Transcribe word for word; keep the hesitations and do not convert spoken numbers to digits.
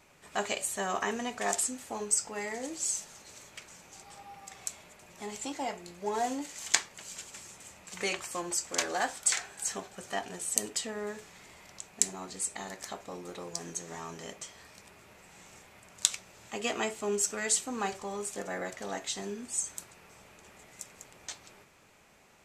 Okay, so I'm going to grab some foam squares, and I think I have one big foam square left, so I'll put that in the center, and then I'll just add a couple little ones around it. I get my foam squares from Michaels. They're by Recollections.